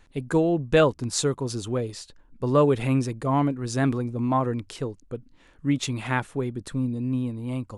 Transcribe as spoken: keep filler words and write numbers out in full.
A gold belt encircles his waist. Below it hangs a garment resembling the modern kilt, but reaching halfway between the knee and the ankle.